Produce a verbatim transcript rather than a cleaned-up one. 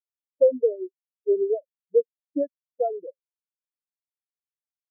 Sunday in Lent, this fifth Sunday.